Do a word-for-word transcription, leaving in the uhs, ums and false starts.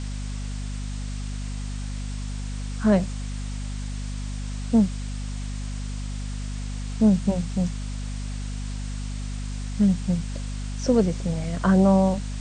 はい。うん。うん、うん、うん。うん、うん。そうですね。あの